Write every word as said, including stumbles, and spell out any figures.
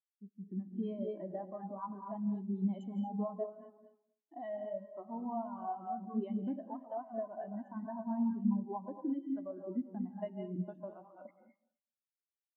السينماتية ده برضه عمل فني بيناقش الموضوع ده. فهو برضه يعني بدأ واحدة واحدة بقى الناس عندها وعي بالموضوع، بس لسه برضه لسه محتاج ينتشر أكتر.